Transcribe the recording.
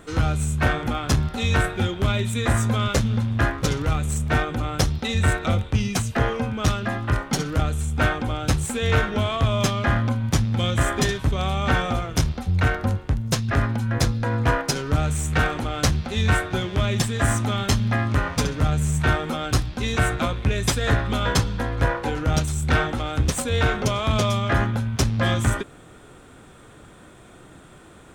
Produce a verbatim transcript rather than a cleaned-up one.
Rastaman is the wisest man. The Rastaman is a peaceful man. The Rastaman say war must stay far. The Rastaman is the wisest man. The Rastaman is a blessed man. The Rastaman say war must stay